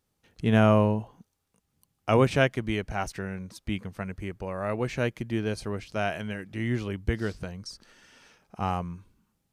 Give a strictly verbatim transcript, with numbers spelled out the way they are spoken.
you know, I wish I could be a pastor and speak in front of people, or I wish I could do this or wish that. And they're, they're usually bigger things. Um,